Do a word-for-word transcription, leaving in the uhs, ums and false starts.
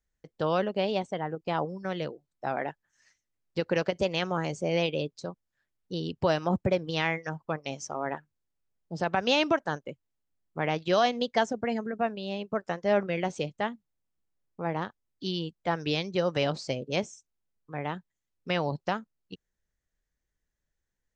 todo lo que es y hacer algo que a uno le gusta, ¿verdad? Yo creo que tenemos ese derecho y podemos premiarnos con eso, ¿verdad? O sea, para mí es importante, ¿verdad? Yo en mi caso, por ejemplo, para mí es importante dormir la siesta, ¿verdad? Y también yo veo series, ¿verdad? Me gusta.